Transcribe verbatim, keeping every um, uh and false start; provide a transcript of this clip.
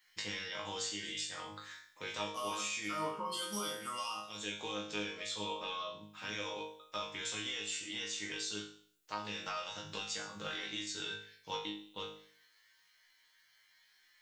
天，然后心里想回到过去。还有周杰棍是吧？周杰棍对，没错。呃，还有呃，比如说夜曲，夜曲也是当年拿了很多奖的，也一直我一我。